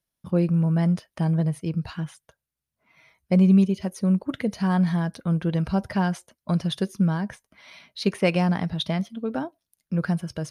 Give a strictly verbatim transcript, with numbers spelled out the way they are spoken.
ruhigen Moment, dann, wenn es eben passt. Wenn dir die Meditation gut getan hat und du den Podcast unterstützen magst, schick sehr gerne ein paar Sternchen rüber. Du kannst das bei